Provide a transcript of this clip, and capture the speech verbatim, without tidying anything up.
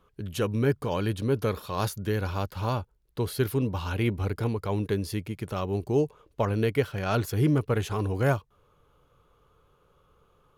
جب میں کالج میں درخواست دے رہا تھا تو صرف ان بھاری بھرکم اکاؤنٹنسی کی کتابوں کو پڑھنے کے خیال سے ہی میں پریشان ہو گیا۔